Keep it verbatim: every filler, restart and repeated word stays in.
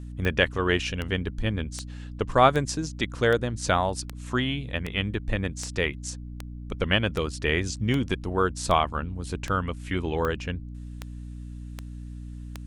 In the Declaration of Independence, the provinces declare themselves free and independent states. But the men of those days knew that the word sovereign was a term of feudal origin.